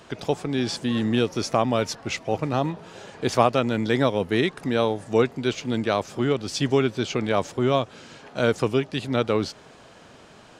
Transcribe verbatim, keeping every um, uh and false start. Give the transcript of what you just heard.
getroffen ist, wie wir das damals besprochen haben. Es war dann ein längerer Weg. Wir wollten das schon ein Jahr früher, oder sie wollte das schon ein Jahr früher äh, verwirklichen, hat aus